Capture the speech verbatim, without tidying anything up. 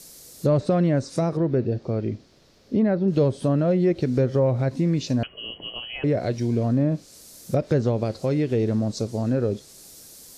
داستانی از فقر و بدهکاری. این از اون داستاناییه که به راحتی میشه عجولانه و قضاوت‌های غیر منصفانه را